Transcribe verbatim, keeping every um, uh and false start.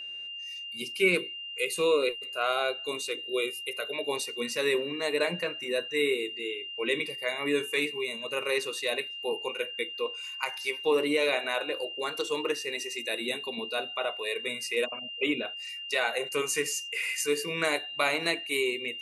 Y es que eso está, consecue- está como consecuencia de una gran cantidad de, de polémicas que han habido en Facebook y en otras redes sociales po- con respecto a quién podría ganarle o cuántos hombres se necesitarían como tal para poder vencer a un gorila. Ya, entonces, eso es una vaina que me